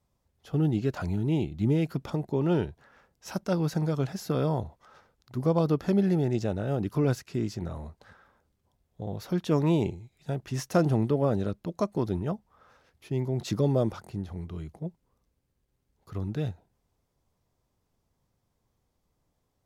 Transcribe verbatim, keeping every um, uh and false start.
저는 이게 당연히 리메이크 판권을 샀다고 생각을 했어요. 누가 봐도 패밀리맨이잖아요. 니콜라스 케이지 나온. 어, 설정이 그냥 비슷한 정도가 아니라 똑같거든요. 주인공 직업만 바뀐 정도이고. 그런데